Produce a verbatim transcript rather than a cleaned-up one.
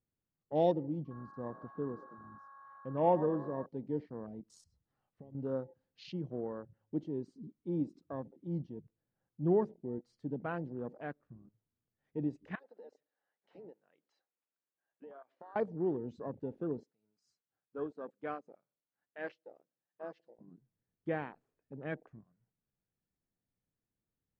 all the regions of the Philistines, and all those of the Geshurites, from the Shihor, which is east of Egypt, northwards to the boundary of Ekron. It is counted as Canaanite. There are five rulers of the Philistines, those of Gaza, Ashdod, Ashkelon, Gath, and Ekron.